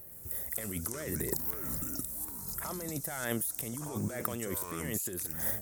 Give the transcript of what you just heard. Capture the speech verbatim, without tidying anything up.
and regretted it? How many times can you look back on your experiences